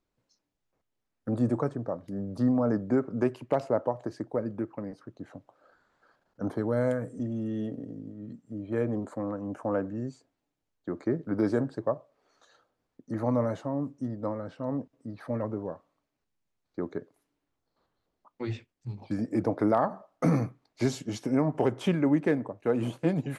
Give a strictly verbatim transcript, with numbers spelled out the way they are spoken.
Elle me dit, de quoi tu me parles? Je lui dis, dis-moi les deux, dès qu'ils passent la porte, c'est quoi les deux premiers trucs qu'ils font? Elle me fait, ouais, ils, ils viennent, ils me font, ils me font la bise. Je dis, ok. Le deuxième, c'est quoi? Ils vont dans la chambre, ils, dans la chambre, ils font leurs devoirs. Je dis, ok. Oui. Je dis, et donc là, juste, justement pour être chill le week-end, quoi. Tu vois, ils viennent, ils